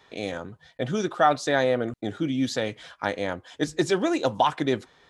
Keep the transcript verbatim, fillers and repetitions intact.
am, and who the crowd say I am, and, and who do you say I am. It's it's a really evocative